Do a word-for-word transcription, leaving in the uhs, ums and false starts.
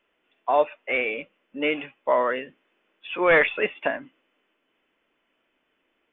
of a need for a sewer system.